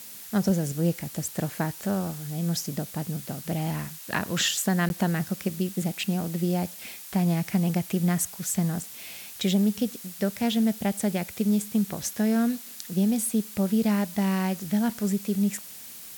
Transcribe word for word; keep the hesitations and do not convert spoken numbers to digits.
No to zase bude katastrofa, to nemusí dopadnúť dobre a, a už sa nám tam ako keby začne odvíjať tá nejaká negatívna skúsenosť. Čiže my keď dokážeme pracovať aktívne s tým postojom, vieme si povyrábať veľa pozitívnych